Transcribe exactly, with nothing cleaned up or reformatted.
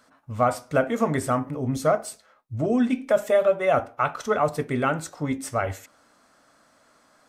Was bleibt über vom gesamten Umsatz? Wo liegt der faire Wert aktuell aus der Bilanz Q I zwei?